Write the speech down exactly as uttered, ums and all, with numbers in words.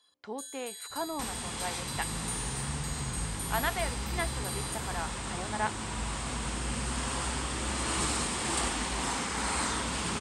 到底不可能な存在でした。あなたより好きな人ができたからさよなら。